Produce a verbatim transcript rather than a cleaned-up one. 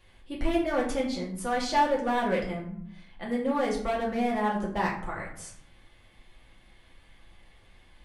He paid no attention, so I shouted louder at him, and the noise brought a man out of the back parts.